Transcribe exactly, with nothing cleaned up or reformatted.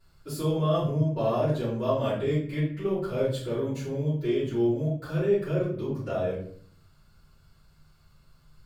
સોમાં હું બહાર જમવા માટે કેટલો ખર્ચ કરું છું તે જોવું ખરેખર દુઃખદાયક.